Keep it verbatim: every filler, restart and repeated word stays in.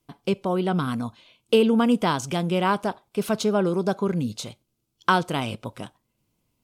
e poi la mano, e l'umanità sgangherata che faceva loro da cornice. Altra epoca.